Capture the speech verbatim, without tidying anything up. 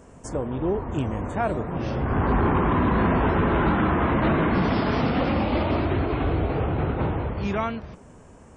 اسلامی رو ایمن‌تر بکنه. ایران